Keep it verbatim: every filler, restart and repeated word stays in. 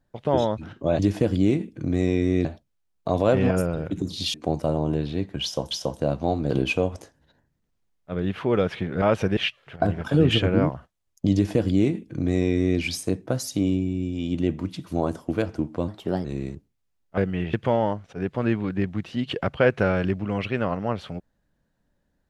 Pourtant, Ouais, il est férié, mais en vrai, mais moi, c'était euh, plutôt t-shirt, pantalon léger que je sort- je sortais avant, mais le short. ah bah, il faut là, parce que là, ça déch... il va Après, faire des aujourd'hui, chaleurs. il est férié, mais je sais pas si les boutiques vont être ouvertes ou pas. Tu vois. Et Ouais, mais ça dépend, hein. Ça dépend des, bou- des boutiques. Après, t'as les boulangeries, normalement, elles sont.